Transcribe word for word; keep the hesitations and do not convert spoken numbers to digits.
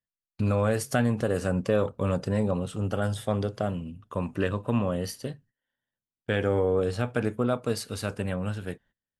no es tan interesante o, o no tiene, digamos, un trasfondo tan complejo como este, pero esa película, pues, o sea, tenía unos efectos.